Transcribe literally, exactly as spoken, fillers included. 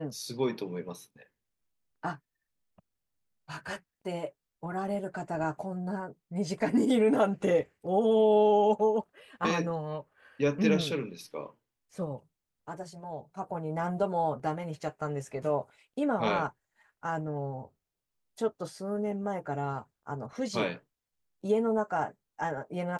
うん。すごいと思いますね。あ、分かっておられる方がこんな身近にいるなんて。おお、あえ、の、やってらっしゃうん。るんですか？そう。私も過去に何度もダメにしちゃったんですけど、今はい。は、あの、ちょっと数年前から、あの、富士、はい。家の中、あの、家の中